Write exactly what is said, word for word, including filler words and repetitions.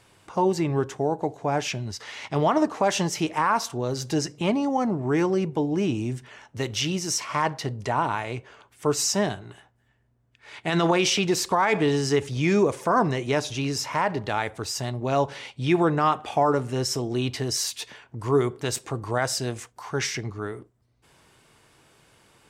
posing rhetorical questions. And one of the questions he asked was, does anyone really believe that Jesus had to die for sin? And the way she described it is, if you affirm that, yes, Jesus had to die for sin, well, you were not part of this elitist group, this progressive Christian group.